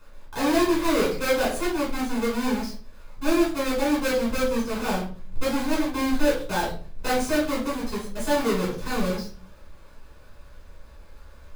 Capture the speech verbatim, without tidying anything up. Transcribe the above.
Around the village there are but several pieces of news. One of them is only getting business to her, but is not being talked about by several visitors assembled at the towers.